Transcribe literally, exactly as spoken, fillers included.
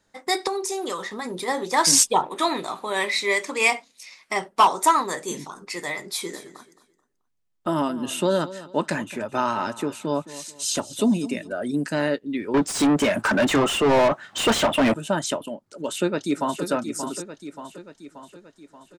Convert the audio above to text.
那东京有什么你觉得比较嗯。小众的，或者是特别呃宝藏的地嗯。方，值得人去的吗？呃，你说的我感觉吧，就说小众一点的，应该旅游景点可能就说说小众也不算小众。我说一个地方，不知道你知不知